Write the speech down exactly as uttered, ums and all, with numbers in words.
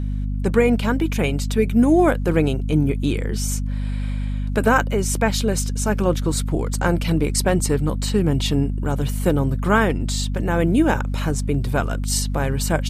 The brain can be trained to ignore the ringing in your ears. But that is specialist psychological support and can be expensive, not to mention rather thin on the ground. But now a new app has been developed by a research